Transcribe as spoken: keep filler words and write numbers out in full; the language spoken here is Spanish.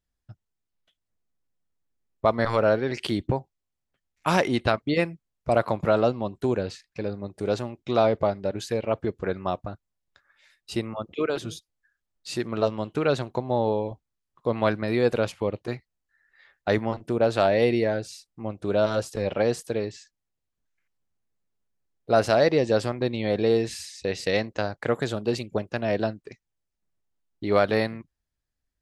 Para mejorar el equipo. Ah, y también para comprar las monturas, que las monturas son clave para andar usted rápido por el mapa. Sin monturas, us- sin- las monturas son como, como el medio de transporte. Hay monturas aéreas, monturas terrestres. Las aéreas ya son de niveles sesenta, creo que son de cincuenta en adelante y valen.